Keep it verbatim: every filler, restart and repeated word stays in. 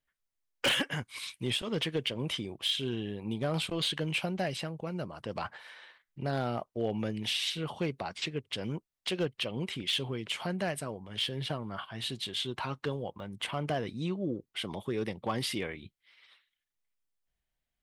你说的这个整体是你刚刚说是跟穿戴相关的嘛，对吧？那我们是会把这个整这个整体是会穿戴在我们身上呢，还是只是它跟我们穿戴的衣物什么会有点关系而已？